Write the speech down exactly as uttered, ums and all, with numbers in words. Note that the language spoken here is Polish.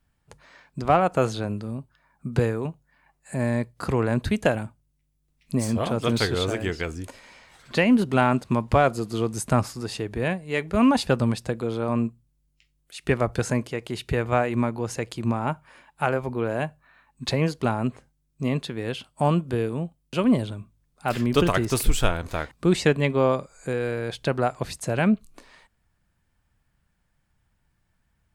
Dwa lata z rzędu był e, królem Twittera. Nie Co? wiem, czy o Dlaczego? tym słyszałeś. Z jakiej okazji? James Blunt ma bardzo dużo dystansu do siebie i jakby on ma świadomość tego, że on śpiewa piosenki, jakie śpiewa i ma głos, jaki ma, ale w ogóle James Blunt, nie wiem czy wiesz, on był żołnierzem armii to brytyjskiej. To tak, to słyszałem, tak. Był średniego y, szczebla oficerem.